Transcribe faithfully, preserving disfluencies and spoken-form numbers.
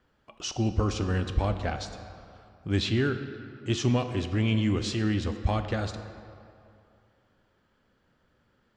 School Perseverance Podcast. This year, Isuma is bringing you a series of podcasts